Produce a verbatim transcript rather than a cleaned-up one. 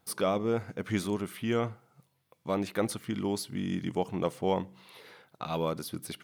Ausgabe, Episode vier, war nicht ganz so viel los wie die Wochen davor, aber das wird sich